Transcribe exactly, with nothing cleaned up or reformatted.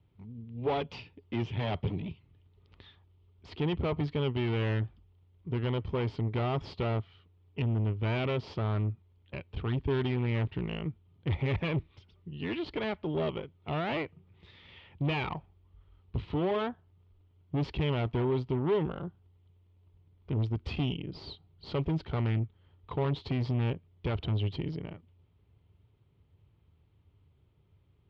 what is happening? Skinny Puppy's going to be there. They're going to play some goth stuff in the Nevada sun at three thirty in the afternoon. And you're just going to have to love it, all right? Now, before this came out, there was the rumor, there was the tease. Something's coming. Korn's teasing it. Deftones are teasing it.